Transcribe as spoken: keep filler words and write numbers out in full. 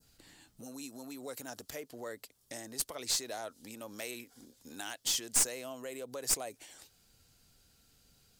when we when we were working out the paperwork, and it's probably shit out, you know, may not should say on radio, but it's like